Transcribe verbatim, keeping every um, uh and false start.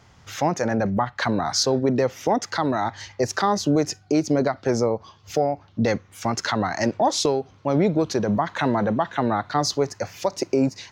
front and then the back camera. So with the front camera, it comes with eight megapixel for the front camera, and also when we go to the back camera, the back camera comes with a forty-eight